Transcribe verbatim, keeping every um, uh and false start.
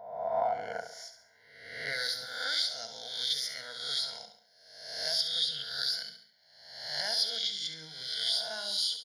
Oh, yes. There's the first level, which is interpersonal. That's person to person. That's what you do with your spouse